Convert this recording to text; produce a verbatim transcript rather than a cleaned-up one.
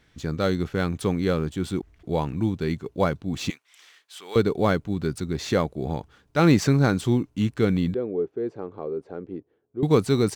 讲到一个非常重要的，就是网络的一个外部性。所谓的外部的这个效果，当你生产出一个你认为非常好的产品，如果这个